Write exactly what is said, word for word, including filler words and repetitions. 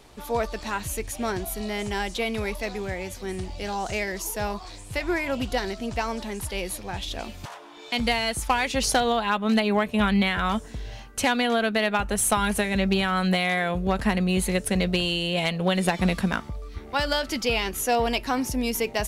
for it the past six months, and then uh, January, February is when it all airs. So February it'll be done. I think Valentine's Day is the last show. And uh, as far as your solo album that you're working on now, tell me a little bit about the songs that are going to be on there, what kind of music it's going to be, and when is that going to come out? Well, I love to dance, so when it comes to music, that's